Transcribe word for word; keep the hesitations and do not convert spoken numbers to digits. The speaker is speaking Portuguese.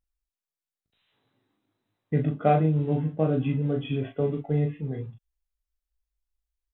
Educar em um novo paradigma de gestão do conhecimento.